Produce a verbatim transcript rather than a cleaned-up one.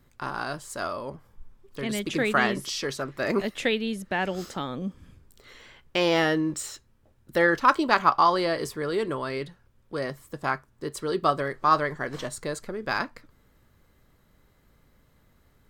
Uh, so they're and just speaking French or something. Atreides battle tongue. And they're talking about how Alia is really annoyed with the fact that it's really bother- bothering her that Jessica is coming back.